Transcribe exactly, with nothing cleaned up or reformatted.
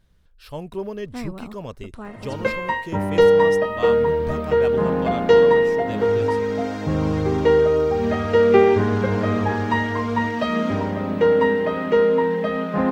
সংক্রমণের ঝুঁকি কমাতে জনসমক্ষে ফেস মাস্ক বা মুখ ঢাকা ব্যবহার করার পরামর্শ দেওয়া হয়েছে।